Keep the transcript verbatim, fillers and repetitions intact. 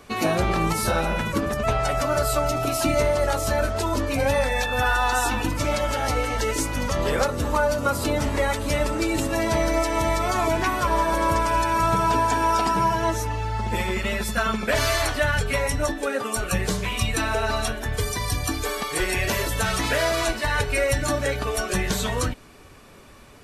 Ay, corazón, quisiera ser tu tierra. Si mi tierra eres tú, llevar tu alma siempre aquí en mis venas. Eres tan bella que no puedo respirar. Eres tan bella que no dejo de soñar.